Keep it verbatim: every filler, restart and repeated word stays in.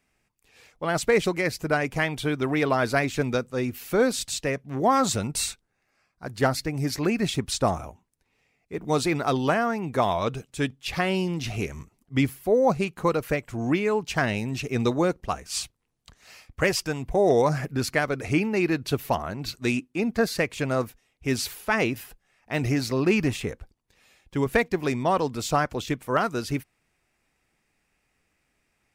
Well, our special guest today came to the realisation that the first step wasn't adjusting his leadership style. It was in allowing God to change him before he could effect real change in the workplace. Preston Poore discovered he needed to find the intersection of his faith and his leadership. To effectively model discipleship for others, he